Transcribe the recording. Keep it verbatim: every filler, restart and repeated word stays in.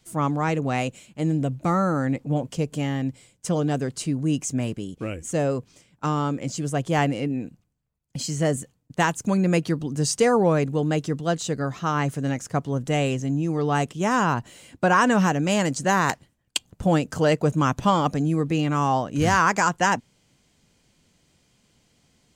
from right away, and then the burn won't kick in till another two weeks maybe. Right. So, um, and she was like, yeah, and, and she says, that's going to make your, the steroid will make your blood sugar high for the next couple of days. And you were like, yeah, but I know how to manage that, point click, with my pump. And you were being all, yeah, I got that.